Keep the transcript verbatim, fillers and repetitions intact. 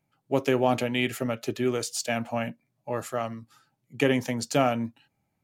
what they want or need from a to-do list standpoint or from getting things done,